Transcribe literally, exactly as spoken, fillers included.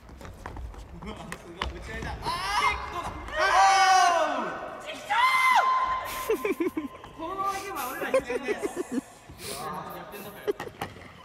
このままいけば俺ら逆転です。逆転だから。